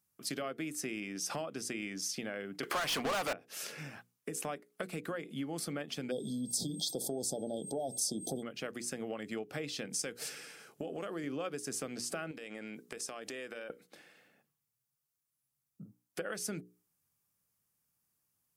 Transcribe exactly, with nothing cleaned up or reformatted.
to diabetes, heart disease, you know, depression, whatever. It's like, okay, great. You also mentioned that you teach the four seven eight breath to pretty much every single one of your patients. So what, what I really love is this understanding and this idea that there are some